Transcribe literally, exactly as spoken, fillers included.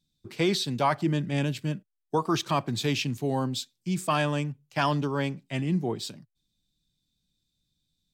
case and document management, workers' compensation forms, e-filing, calendaring, and invoicing.